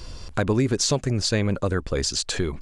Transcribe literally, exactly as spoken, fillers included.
I believe it's something the same in other places too.